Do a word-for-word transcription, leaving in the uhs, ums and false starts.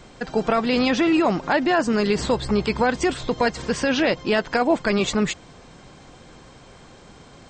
Управление жильем. Обязаны ли собственники квартир вступать в тэ эс жэ и от кого в конечном счете?